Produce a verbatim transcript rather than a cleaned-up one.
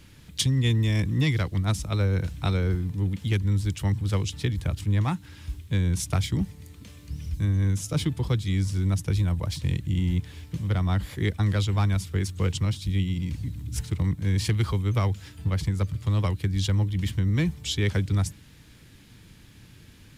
czynnie nie gra u nas, ale, ale był jednym z członków założycieli Teatru Nie ma, Stasiu. Stasiu pochodzi z Nastazina właśnie i w ramach angażowania swojej społeczności, i, z którą się wychowywał, właśnie zaproponował kiedyś, że moglibyśmy my przyjechać do nas